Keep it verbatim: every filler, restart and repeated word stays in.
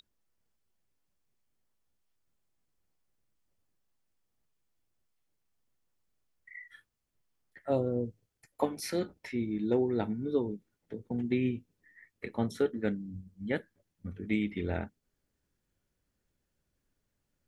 Ờ, concert thì lâu lắm rồi tôi không đi. Cái concert gần nhất mà tôi đi thì là